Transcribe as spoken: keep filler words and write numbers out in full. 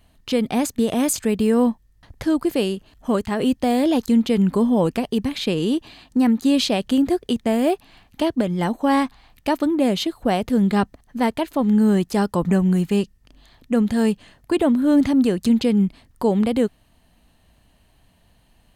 trên ét bê ét Radio. Thưa quý vị, Hội thảo y tế là chương trình của Hội các y bác sĩ nhằm chia sẻ kiến thức y tế, các bệnh lão khoa, các vấn đề sức khỏe thường gặp và cách phòng ngừa cho cộng đồng người Việt. Đồng thời, quý đồng hương tham dự chương trình cũng đã được